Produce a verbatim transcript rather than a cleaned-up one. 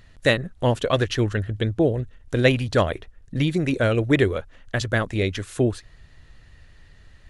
Then, after other children had been born, the lady died, leaving the Earl a widower at about the age of forty.